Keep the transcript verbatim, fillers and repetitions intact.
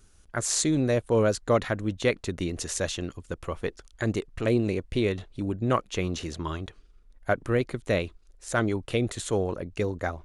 As soon therefore as God had rejected the intercession of the prophet, and it plainly appeared he would not change his mind, at break of day Samuel came to Saul at Gilgal.